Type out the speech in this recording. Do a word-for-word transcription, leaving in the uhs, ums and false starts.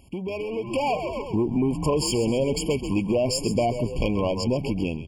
You better look out! Root moved closer and unexpectedly grasped the back of Penrod's neck again.